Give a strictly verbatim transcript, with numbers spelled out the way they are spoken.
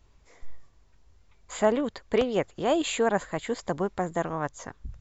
салют привет я еще раз хочу с тобой поздороваться